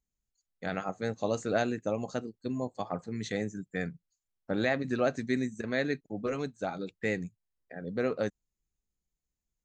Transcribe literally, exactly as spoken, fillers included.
يعني حرفيا خلاص الاهلي طالما خد القمه فحرفيا مش هينزل تاني. فاللعب دلوقتي بين الزمالك وبيراميدز على التاني، يعني بيراميدز